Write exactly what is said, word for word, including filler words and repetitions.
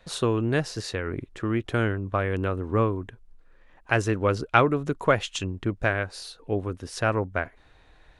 so necessary to return by another road, as it was out of the question to pass over the saddleback.